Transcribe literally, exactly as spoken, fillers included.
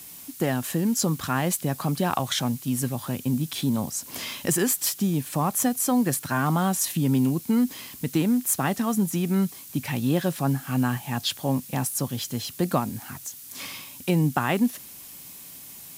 Der Film zum Preis, der kommt ja auch schon diese Woche in die Kinos. Es ist die Fortsetzung des Dramas Vier Minuten, mit dem zweitausendsieben die Karriere von Hannah Herzsprung erst so richtig begonnen hat. In beiden